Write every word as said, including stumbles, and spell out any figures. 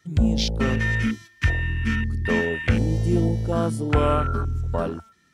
книжка. Кто видел козла в пальто?